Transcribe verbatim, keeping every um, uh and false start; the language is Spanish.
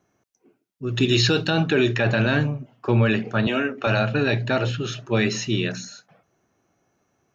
Utilizó tanto el catalán como el español para redactar sus poesías.